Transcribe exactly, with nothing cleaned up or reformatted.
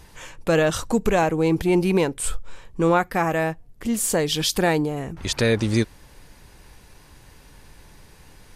para recuperar o empreendimento. Não há cara que lhe seja estranha. Isto é dividido